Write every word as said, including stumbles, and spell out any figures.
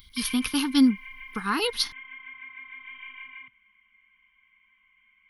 You think they have been bribed?